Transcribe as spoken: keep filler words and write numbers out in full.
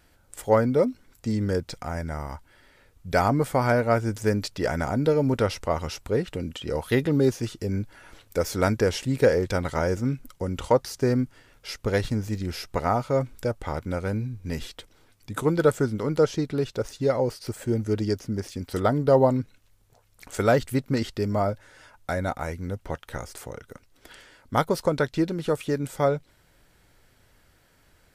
Freunde, die mit einer Dame verheiratet sind, die eine andere Muttersprache spricht und die auch regelmäßig in das Land der Schwiegereltern reisen, und trotzdem sprechen sie die Sprache der Partnerin nicht. Die Gründe dafür sind unterschiedlich. Das hier auszuführen würde jetzt ein bisschen zu lang dauern. Vielleicht widme ich dem mal eine eigene Podcast-Folge. Markus kontaktierte mich auf jeden Fall